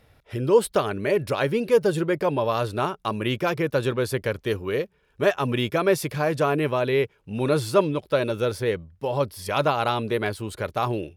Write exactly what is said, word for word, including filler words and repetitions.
ہندوستان میں ڈرائیونگ کے تجربے کا موازنہ امریکہ کے تجربے سے کرتے ہوئے، میں امریکہ میں سکھائے جانے والے منظم نقطہ نظر سے بہت زیادہ آرام دہ محسوس کرتا ہوں۔